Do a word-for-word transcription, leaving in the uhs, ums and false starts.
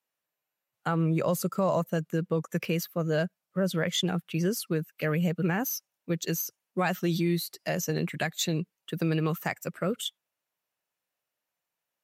Um, you also co-authored the book, The Case for the Resurrection of Jesus, with Gary Habermas, which is widely used as an introduction to the minimal facts approach.